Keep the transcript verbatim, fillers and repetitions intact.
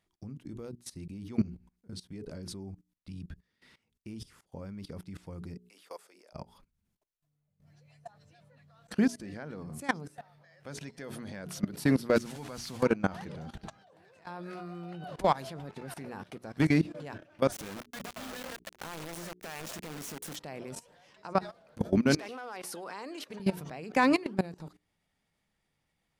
und über C G Jung. Es wird also deep. Ich freue mich auf die Folge. Ich hoffe, ihr auch. Grüß dich, hallo. Servus. Was liegt dir auf dem Herzen? Beziehungsweise, worüber hast du heute nachgedacht? Ähm, boah, ich habe heute über viel nachgedacht. Wirklich? Ja. Was denn? Ah, ich weiß nicht, ob der Einstieg ein bisschen zu steil ist. Aber warum denn? Steigen wir mal so ein. Ich bin hier vorbeigegangen mit meiner Tochter.